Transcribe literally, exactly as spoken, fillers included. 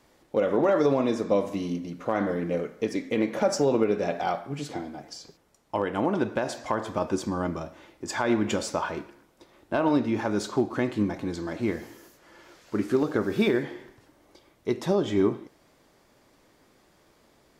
whatever, whatever the one is above the, the primary note, it's, and it cuts a little bit of that out, which is kind of nice. All right, now one of the best parts about this marimba is how you adjust the height. Not only do you have this cool cranking mechanism right here, but if you look over here, it tells you